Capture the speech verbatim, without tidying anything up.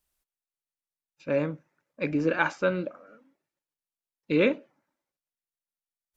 فاهم؟ الجزيرة أحسن. إيه؟